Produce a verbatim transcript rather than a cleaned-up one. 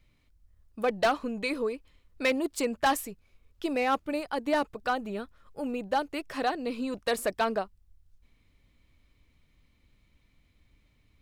ਵੱਡਾ ਹੁੰਦੇ ਹੋਏ, ਮੈਨੂੰ ਚਿੰਤਾ ਸੀ ਕੀ ਮੈਂ ਆਪਣੇ ਅਧਿਆਪਕਾਂ ਦੀਆਂ ਉਮੀਦਾਂ 'ਤੇ ਖਰਾ ਨਹੀਂ ਉਤਰ ਸਕਾਂਗਾ।